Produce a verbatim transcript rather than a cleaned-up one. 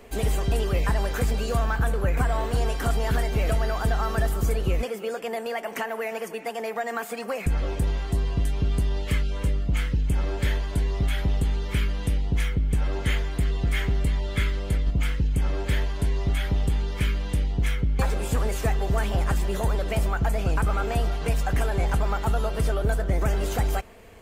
Niggas from anywhere. I done with Christian Dior on my underwear. Prada on me and it cost me a hundred pair. Don't wear no Under Armour, that's some city gear. Niggas be looking at me like I'm kinda weird. Niggas be thinking they running my city weird. Strap with one hand, I just be holding the bench with my other hand. I brought my main bitch a color net, I brought my other little bitch a little another bench. Running these tracks like